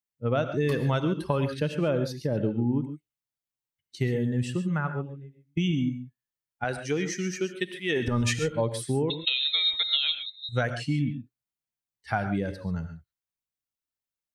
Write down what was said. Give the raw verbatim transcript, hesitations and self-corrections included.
و بعد اومده بود تاریخچه‌شو بررسی کرده بود که نوشته بود مقاله نویسی از جایی شروع شد که توی دانشگاه آکسفورد وکیل تربیت کنن